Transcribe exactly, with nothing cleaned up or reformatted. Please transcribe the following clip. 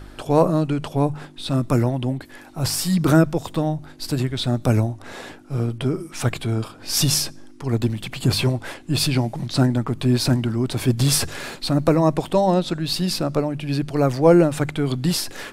trois, un, deux, trois, c'est un palan donc à six brins portants, c'est-à-dire que c'est un palan euh, de facteur six pour la démultiplication. Ici j'en compte cinq d'un côté, cinq de l'autre, ça fait dix. C'est un palan important, hein, celui-ci, c'est un palan utilisé pour la voile, un facteur dix